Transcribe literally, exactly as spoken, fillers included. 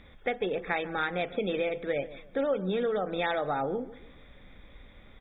သက်သေအခိုင်အမာနဲ့ဖြစ်နေတဲ့အတွက်သူတို့ညင်းလို့တော့မရတော့ပါဘူး